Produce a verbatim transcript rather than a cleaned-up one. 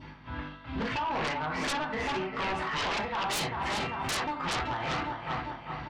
The following are some of the vehicle's highlighted options. Welcome, play.